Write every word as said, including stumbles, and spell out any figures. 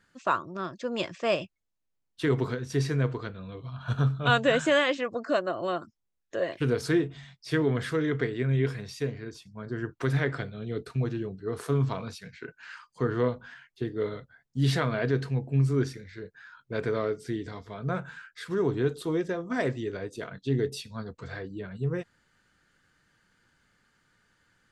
房呢？就免费。这个不可，这现在不可能了吧？啊，对，现在是不可能了。对，是的，所以其实我们说这个北京的一个很现实的情况，就是不太可能有通过这种比如说分房的形式，或者说这个一上来就通过工资的形式来得到自己一套房。那是不是我觉得作为在外地来讲，这个情况就不太一样？因为